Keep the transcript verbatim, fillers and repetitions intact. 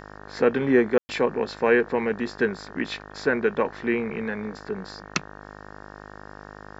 Suddenly a gunshot was fired from a distance, which sent the dog fleeing in an instant.